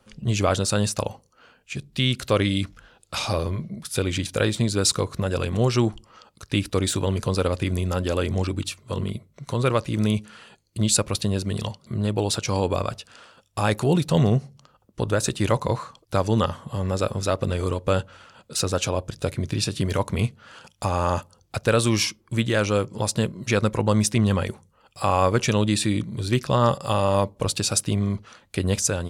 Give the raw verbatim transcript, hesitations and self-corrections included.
nič vážne sa nestalo. Čiže tí, ktorí chceli žiť v tradičných zväzkoch, naďalej môžu. Tí, ktorí sú veľmi konzervatívni, naďalej môžu byť veľmi konzervatívni. Nič sa proste nezmenilo. Nebolo sa čoho obávať. A aj kvôli tomu po dvadsiatich rokoch tá vlna na v západnej Európe sa začala pri takými tridsiatimi rokmi a, a teraz už vidia, že vlastne žiadne problémy s tým nemajú. A väčšina ľudí si zvykla a proste sa s tým, keď nechce ani